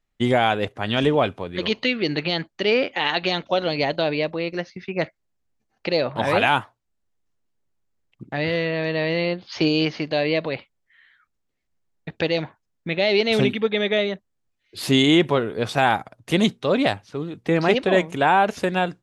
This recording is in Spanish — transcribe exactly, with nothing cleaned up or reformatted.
Liga de Español igual, pues Aquí digo. estoy viendo, quedan tres, ah, quedan cuatro, ya todavía puede clasificar, creo. A ver, Ojalá. a ver, a ver, a ver. Sí, sí, todavía puede. Esperemos. Me cae bien, es un Soy- equipo que me cae bien. Sí, por, o sea, tiene historia. su- Tiene más Sí, historia pues. que el Arsenal.